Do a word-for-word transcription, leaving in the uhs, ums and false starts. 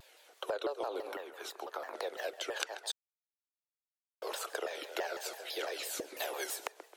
Dywedodd Alun Davies bod angen edrych at wrth greu deddf iaith newydd.